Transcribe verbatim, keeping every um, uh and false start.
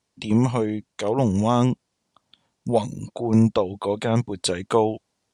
點去九龍灣宏冠道嗰間缽仔糕